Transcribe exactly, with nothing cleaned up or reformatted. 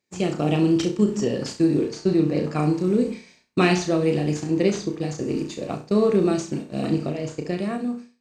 Acolo am început studiul, studiul bel cantului, maestru Aurel Alexandrescu, clasă de liceu orator, maestru Nicolae Secăreanu,